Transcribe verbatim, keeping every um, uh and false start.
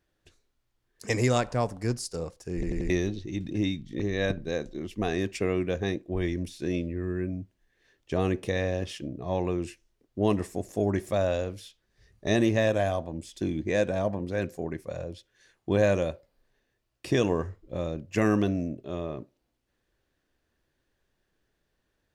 And he liked all the good stuff too. He did. He, he had that. It was my intro to Hank Williams Senior and Johnny Cash and all those wonderful forty-fives. And he had albums too. He had albums and forty-fives. We had a killer uh, German uh,